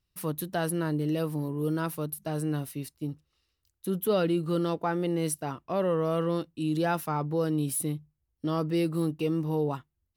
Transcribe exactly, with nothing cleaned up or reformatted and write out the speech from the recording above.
afọ two thousand eleven ruo n'afọ two thousand fifteen. Tutu ọ rigo n'ọkwa minista, ọ rụrụ ọrụ iri afọ abụọ na ise n'ọba ego nke mba ụwa.